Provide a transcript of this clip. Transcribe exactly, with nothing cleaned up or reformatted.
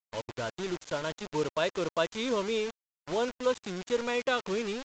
अपघाती लुकसाणाची भरपाय करपाचीय हमी वन प्लस टीव्हीचेर मेळटा खंय न्ही?